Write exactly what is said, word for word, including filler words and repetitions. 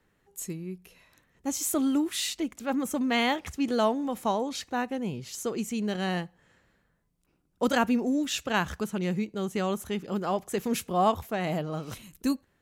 Zeug. Das ist so lustig, wenn man so merkt, wie lange man falsch gelegen ist. So in seiner... Oder auch beim Aussprechen. Das habe ich ja heute noch das Jahresgriff. Und abgesehen vom Sprachfehler. Du